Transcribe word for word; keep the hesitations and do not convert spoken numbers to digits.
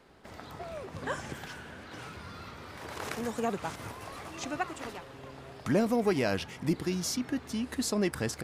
Ne regarde pas. Je veux pas que tu regardes. Plein vent voyage, des prix si petits que c'en est presque